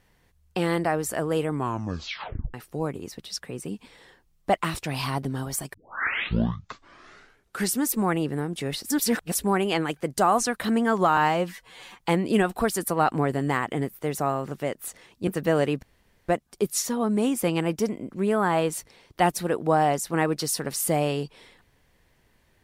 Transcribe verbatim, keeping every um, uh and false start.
And I was a later mom in my forties, which is crazy. But after I had them, I was like, Christmas morning, even though I'm Jewish, it's Christmas morning, and like the dolls are coming alive. And, you know, of course, it's a lot more than that. And it's, there's all of its ability. But it's so amazing. And I didn't realize that's what it was when I would just sort of say,